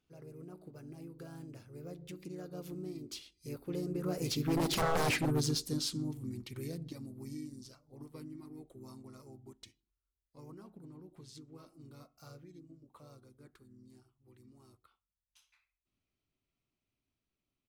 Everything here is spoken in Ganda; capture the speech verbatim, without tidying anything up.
Lwe lunaku bannayuganda lwe bajjukirira gavumenti ekulemberwa ekibiina kya National Resistance Movement lwe yajja mu buyinza oluvannyuma lw'okuwangula Obote. Olunaku luno lukuzibwa nga abiri mu mukaaga Gatonnya buli mwaka.